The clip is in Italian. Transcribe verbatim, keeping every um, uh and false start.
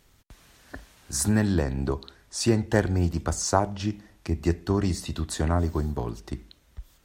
Snellendo, sia in termini di passaggi che di attori istituzionali coinvolti.